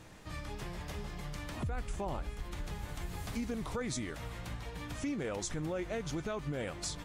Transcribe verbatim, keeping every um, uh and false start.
Fact five. Even crazier. Females can lay eggs without males.